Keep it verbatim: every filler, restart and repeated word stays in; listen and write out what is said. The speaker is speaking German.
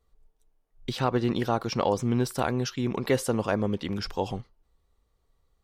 Ich habe den irakischen Außenminister angeschrieben und gestern noch einmal mit ihm gesprochen.